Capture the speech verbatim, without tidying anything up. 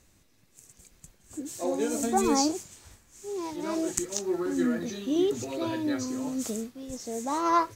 Oh, the other thing right. is, you know, if you overwork your engine, you can blow the head gasket off.